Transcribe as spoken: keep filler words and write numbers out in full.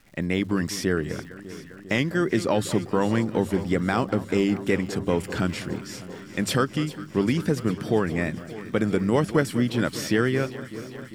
and neighboring Syria. Anger is also growing over the amount of aid getting to both countries. In Turkey, relief has been pouring in, but in the northwest region of Syria,